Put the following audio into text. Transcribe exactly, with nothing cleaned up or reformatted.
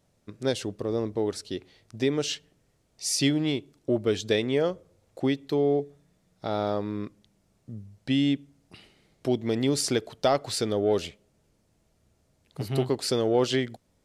Не, ще го правя на български. Да имаш силни убеждения, които ам, би подменил с лекота, ако се наложи. Mm-hmm. Тук, ако се наложи,